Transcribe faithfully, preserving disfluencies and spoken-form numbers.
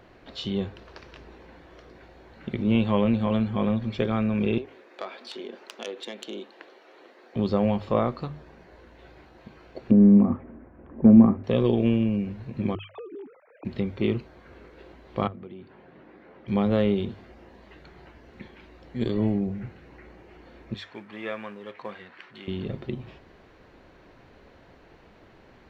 Partia. Eu vinha enrolando, enrolando, enrolando, quando chegava no meio, partia. Aí eu tinha que usar uma faca com, uma, com um martelo ou um, uma, um tempero para abrir. Mas aí eu descobri a maneira correta de abrir.